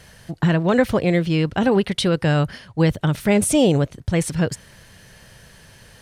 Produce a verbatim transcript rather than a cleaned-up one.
I had a wonderful interview about a week or two ago with uh, Francine with Place of Hope.